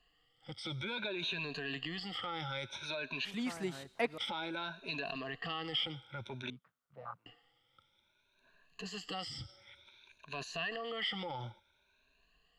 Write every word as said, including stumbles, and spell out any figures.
Zur bürgerlichen und religiösen Freiheit sollten schließlich Eckpfeiler in der amerikanischen Republik werden. Das ist das, was sein Engagement